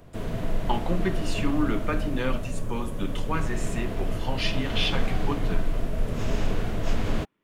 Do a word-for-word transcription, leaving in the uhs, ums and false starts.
En compétition, le patineur dispose de trois essais pour franchir chaque hauteur.